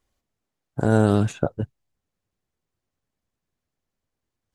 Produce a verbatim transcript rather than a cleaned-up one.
Ah, schade.